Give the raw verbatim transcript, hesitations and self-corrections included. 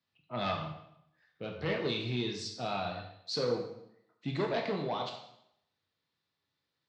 Um, but apparently he is. Uh, so if you go back and watch